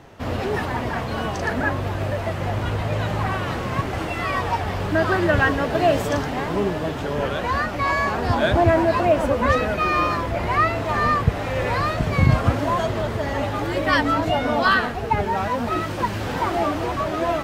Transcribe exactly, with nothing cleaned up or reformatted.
Ma quello l'hanno preso? Eh? Quello l'hanno preso?